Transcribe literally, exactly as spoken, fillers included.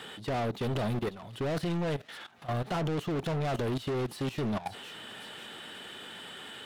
比较简短一点哦，主要是因为呃大多数重要的一些资讯哦。